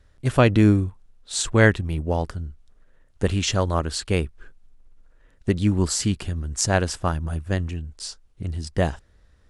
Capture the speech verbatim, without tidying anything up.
If I do, swear to me, Walton, that he shall not escape, that you will seek him and satisfy my vengeance in his death.